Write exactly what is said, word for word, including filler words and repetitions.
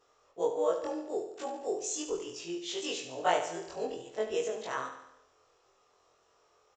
我国东部、中部、西部地区实际使用外资同比分别增长